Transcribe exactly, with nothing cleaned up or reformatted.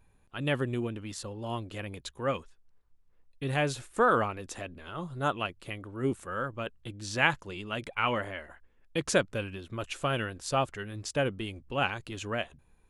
I never knew one to be so long getting its growth. It has fur on its head now, not like kangaroo fur, but exactly like our hair, except that it is much finer and softer and instead of being black is red.